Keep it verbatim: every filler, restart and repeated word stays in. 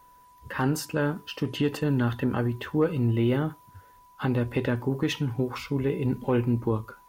Kanzler studierte nach dem Abitur in Leer an der Pädagogischen Hochschule in Oldenburg.